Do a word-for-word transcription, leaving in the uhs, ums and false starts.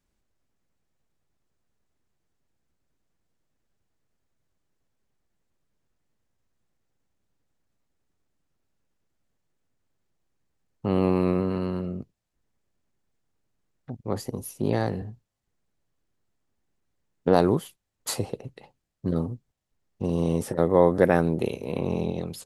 Mm, algo esencial. ¿La luz? No. Eh, es algo grande. Eh,